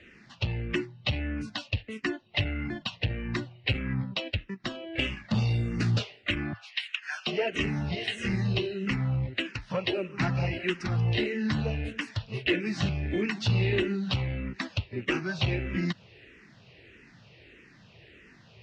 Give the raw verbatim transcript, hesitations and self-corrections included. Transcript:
Ja difficile, von dem bagaille tranquille, et de musique und chill, et pas besoin de